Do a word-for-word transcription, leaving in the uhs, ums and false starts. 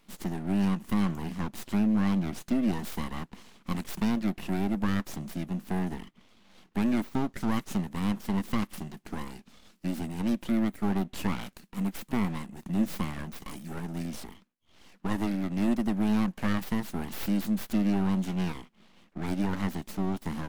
to the Riyadh family help streamline your studio setup and expand your creative options even further. Bring your full collection of amps and effects into play using any pre-recorded track and experiment with new sounds at your leisure. Whether you're new to the Riyadh process or a seasoned studio engineer, Radio has a tool to help